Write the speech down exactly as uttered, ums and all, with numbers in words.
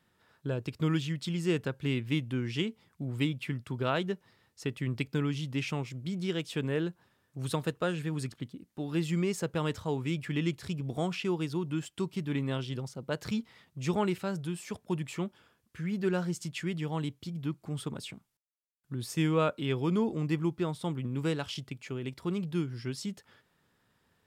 La technologie utilisée est appelée V deux G ou Vehicle to Grid. C'est une technologie d'échange bidirectionnel. Vous en faites pas, je vais vous expliquer. Pour résumer, ça permettra au véhicule électrique branché au réseau de stocker de l'énergie dans sa batterie durant les phases de surproduction, puis de la restituer durant les pics de consommation. Le C E A et Renault ont développé ensemble une nouvelle architecture électronique de, je cite,